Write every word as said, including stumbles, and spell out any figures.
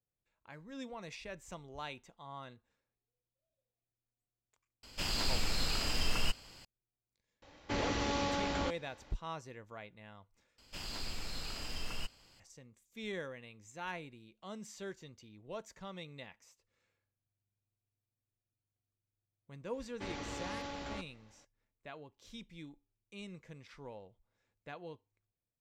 I really want to shed some light on oh. what can we take away that's positive right now. Yes, and fear and anxiety, uncertainty, what's coming next? When those are the exact things that will keep you in control, that will